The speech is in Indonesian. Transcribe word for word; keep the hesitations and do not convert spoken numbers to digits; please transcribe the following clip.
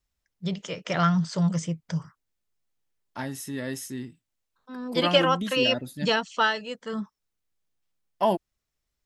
Jadi kayak kayak langsung ke situ. I see, I see. Hmm, jadi Kurang kayak road lebih sih trip harusnya. Java gitu. Oh,